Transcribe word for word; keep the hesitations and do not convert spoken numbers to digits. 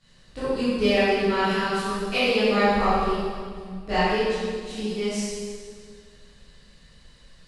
"Don't you dare leave my house with any of my property baggage," she hissed.